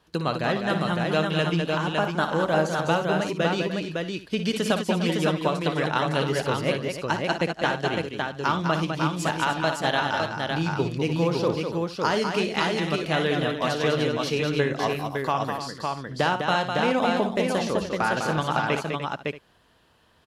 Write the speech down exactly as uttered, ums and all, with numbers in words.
Tumagal na hanggang labing apat na oras bago maibalik. Higit sa sampung milyong customer ang na-disconnect at apektado rin ang mahigit sa apat na libong negosyo. Ayon kay Andrew McKellar ng Australian Chamber of Commerce, dapat mayroong kompensasyon para sa mga apekto.